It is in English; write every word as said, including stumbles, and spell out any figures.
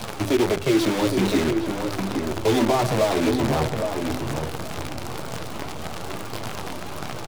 Take a vacation once a year. Or you boss around this, you boss around this.